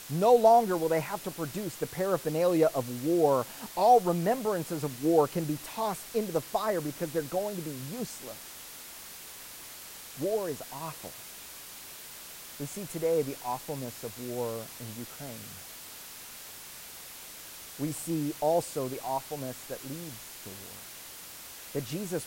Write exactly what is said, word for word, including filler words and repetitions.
No longer will they have to produce the paraphernalia of war. All remembrances of war can be tossed into the fire because they're going to be useless. War is awful. We see today the awfulness of war in Ukraine. We see also the awfulness that leads to war. That Jesus